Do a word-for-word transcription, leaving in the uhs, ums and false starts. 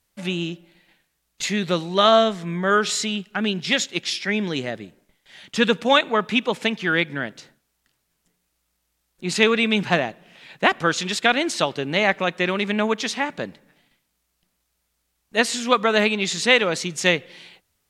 heavy to the love, mercy, I mean, just extremely heavy, to the point where people think you're ignorant. You say, what do you mean by that? That person just got insulted, and they act like they don't even know what just happened. This is what Brother Hagin used to say to us. He'd say,